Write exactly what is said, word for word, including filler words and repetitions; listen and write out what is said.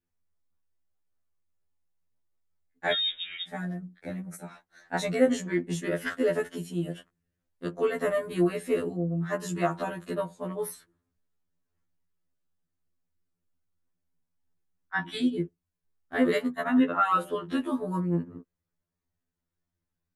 أيوه فعلًا كلامِك صح، عشان كده مش بي مش بيبقى في اختلافات كتير، الكل تمام بيوافق وما حدش بيعترض كده وخلاص. أكيد، أيوه لإن كمان بيبقى سُلطته هو من